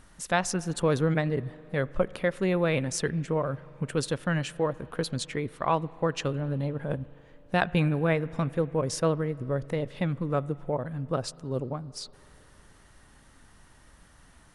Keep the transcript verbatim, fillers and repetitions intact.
As fast as the toys were mended, they were put carefully away in a certain drawer, which was to furnish forth a Christmas tree for all the poor children of the neighborhood, that being the way the Plumfield boys celebrated the birthday of Him who loved the poor and blessed the little ones.